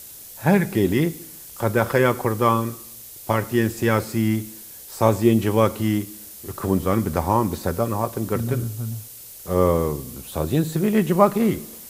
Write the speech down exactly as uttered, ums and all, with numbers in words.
Her geli qedexeya Kurdan, partiyên siyasî, saziyên civakî, kıvınzanın bir dehan, bir sedan hatın girtin. Saziyên sivîlê civakî.